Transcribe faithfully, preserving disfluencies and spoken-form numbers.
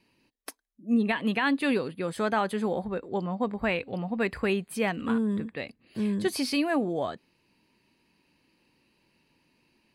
你刚你刚刚就有有说到，就是我会不会我们会不会我们会不会推荐嘛，嗯、对不对？嗯，就其实因为我